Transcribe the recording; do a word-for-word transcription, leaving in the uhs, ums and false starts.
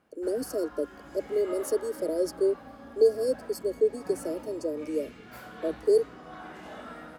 نو سال تک اپنے منصبی فرائض کو نہایت حسن خوبی کے ساتھ انجام دیا اور پھر